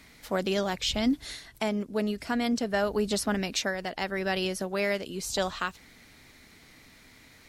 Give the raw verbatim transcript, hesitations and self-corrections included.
for the election. And when you come in to vote, we just want to make sure that everybody is aware that you still have